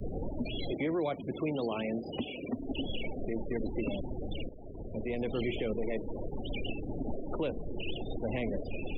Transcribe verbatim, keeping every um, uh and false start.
If you ever watch Between the Lions, you ever see that? At the end of every show, they had Cliff, the hanger.